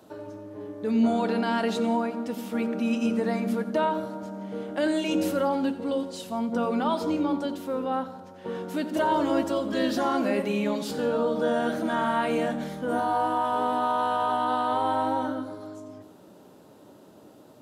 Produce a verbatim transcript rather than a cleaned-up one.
De moordenaar is nooit de freak die iedereen verdacht. Een lied verandert plots van toon als niemand het verwacht. Vertrouw nooit op de zanger die onschuldig naar je lacht.